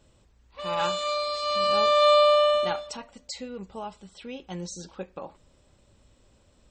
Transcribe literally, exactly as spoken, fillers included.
half, nope. Now tuck the two and pull off the three, and this is a quick bow.